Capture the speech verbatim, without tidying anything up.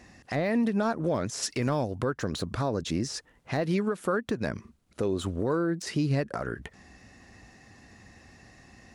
And not once in all Bertram's apologies had he referred to them, those words he had uttered.